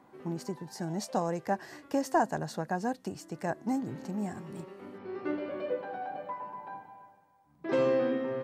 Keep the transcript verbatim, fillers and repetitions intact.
un'istituzione storica che è stata la sua casa artistica negli ultimi anni.